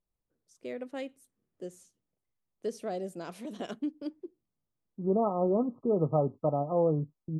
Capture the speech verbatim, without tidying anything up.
scared of heights, this this ride is not for them. You know, I am scared of heights, but I always see